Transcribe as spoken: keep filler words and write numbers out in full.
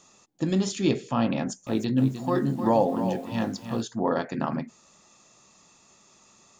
The Ministry of Finance played an important role in Japan's post-war economic